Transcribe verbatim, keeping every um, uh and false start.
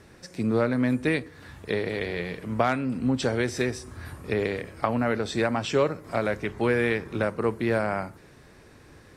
Que indudablemente eh, van muchas veces eh, a una velocidad mayor a la que puede la propia